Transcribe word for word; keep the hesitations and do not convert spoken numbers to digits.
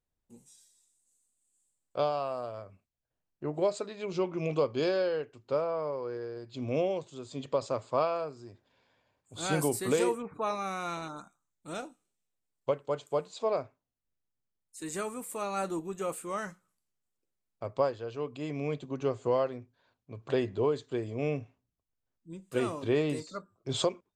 Ah, eu gosto ali de um jogo de mundo aberto, tal, é, de monstros, assim, de passar fase, um Ah, single você já play. ouviu falar. Hã? Pode, pode, pode se falar. Você já ouviu falar do God of War? Rapaz, já joguei muito God of War em- no Play dois, Play um, Play Então, tem três. pra. Eu só,